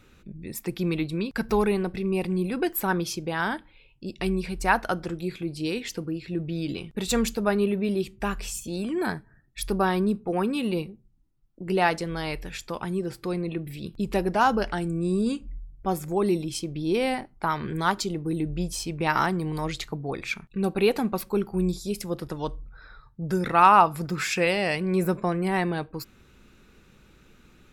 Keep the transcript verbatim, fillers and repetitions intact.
с такими людьми, которые, например, не любят сами себя, и они хотят от других людей, чтобы их любили. Причем, чтобы они любили их так сильно, чтобы они поняли, глядя на это, что они достойны любви. И тогда бы они позволили себе, там, начали бы любить себя немножечко больше. Но при этом, поскольку у них есть вот эта вот дыра в душе, незаполняемая пустота,